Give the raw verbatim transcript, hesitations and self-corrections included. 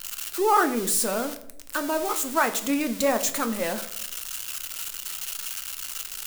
Who are you, sir? And by what right do you dare to come here?